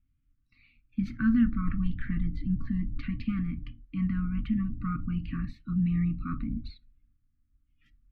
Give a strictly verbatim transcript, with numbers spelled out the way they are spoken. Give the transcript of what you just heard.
His other Broadway credits include Titanic and the original Broadway cast of Mary Poppins.